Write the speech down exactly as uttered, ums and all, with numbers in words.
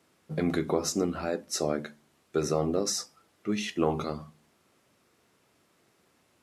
im gegossenen Halbzeug, besonders durch Lunker.